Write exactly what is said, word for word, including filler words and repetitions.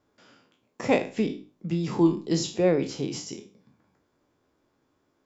Crayfish BeeHoon is very tasty